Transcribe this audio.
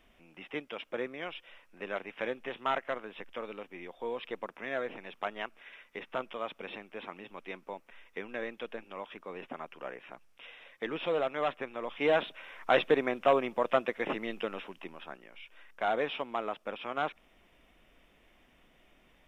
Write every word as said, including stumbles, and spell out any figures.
distintos premios de las diferentes marcas del sector de los videojuegos que por primera vez en España están todas presentes al mismo tiempo en un evento tecnológico de esta naturaleza. El uso de las nuevas tecnologías ha experimentado un importante crecimiento en los últimos años. Cada vez son más las personas